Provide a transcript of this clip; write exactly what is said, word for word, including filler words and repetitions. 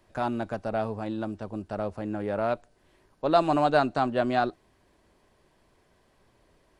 কান্নাকা তারাহু fine লাম তাকুন তারাহু ফাইন্নাহু ইয়ারাক। ওয়ালা মোহাম্মদ আনতাম জামিয়াল